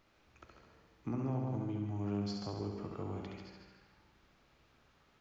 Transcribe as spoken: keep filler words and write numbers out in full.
много мы можем с тобой поговорить.